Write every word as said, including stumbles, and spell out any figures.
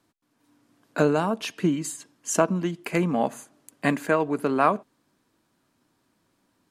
A large piece suddenly came off and fell with a loud